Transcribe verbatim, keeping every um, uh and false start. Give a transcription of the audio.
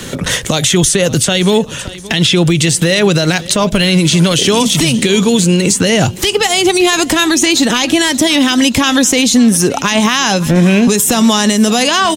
Like, she'll sit at the table and she'll be just there with her laptop, and anything she's not sure, she think, just Googles and it's there. Think about anytime you have a conversation. I cannot tell you how many conversations I have mm-hmm. with someone, and they're like, oh,